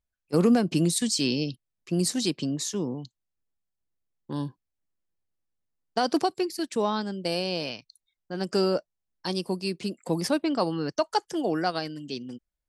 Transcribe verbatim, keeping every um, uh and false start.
여름엔 빙수지. 빙수지, 빙수. 어. 나도 팥빙수 좋아하는데, 나는 그, 아니, 거기, 빙, 거기 설빙가 보면 왜 떡 같은 거 올라가 있는 게 있는 거.